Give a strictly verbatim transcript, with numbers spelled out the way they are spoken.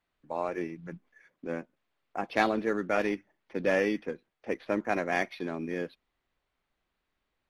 body. But the I challenge everybody today to take some kind of action on this.